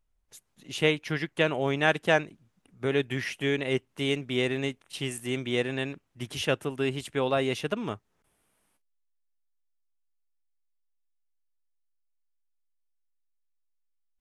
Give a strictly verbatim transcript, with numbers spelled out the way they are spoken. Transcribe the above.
Şey, çocukken oynarken böyle düştüğün, ettiğin, bir yerini çizdiğin, bir yerinin dikiş atıldığı hiçbir olay yaşadın mı?